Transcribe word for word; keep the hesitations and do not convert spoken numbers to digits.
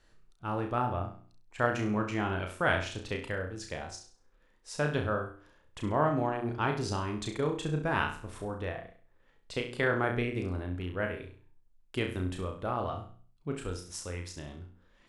Ali Baba, charging Morgiana afresh to take care of his guest, said to her, "Tomorrow morning I design to go to the bath before day. Take care my bathing linen be ready. Give them to Abdallah," which was the slave's name,